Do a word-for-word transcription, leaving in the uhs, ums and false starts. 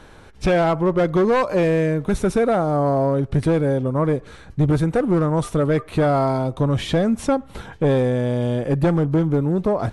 Cioè, proprio a gogo, e questa sera ho il piacere e l'onore di presentarvi una nostra vecchia conoscenza, e, e diamo il benvenuto a